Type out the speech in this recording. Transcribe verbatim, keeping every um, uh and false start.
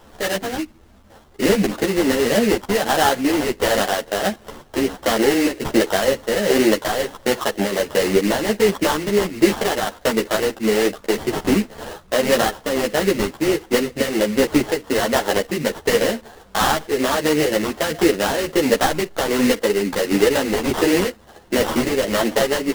ये बिल्कुल भी नहीं है। देखिए हर आदमी ये कह रहा था कि इस कानून में कुछ नकायत है, इन नकायत से खत्म होना चाहिए। मैंने तो इस्लाम में एक दूसरा रास्ता दिखाने के लिए कोशिश की और ये रास्ता ये था कि देखिए इसमें नब्बे फीसद से ज्यादा हनफी बचते हैं। आप इमाम अबू हनीफा की राय के मुताबिक कानून में तब्दील कर दीजिए, ना मेरी सुनिए ना सीरी रहमान साहब की